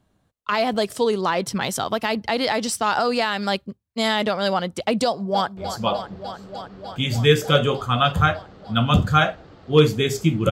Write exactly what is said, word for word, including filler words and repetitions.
I had like fully lied to myself. Like I, I did. I just thought, oh yeah, I'm like, nah, I don't really want to. I don't want. want, want, want, want, want कि इस देश का जो खाना खाए, नमक खाए, वो इस देश की बुराई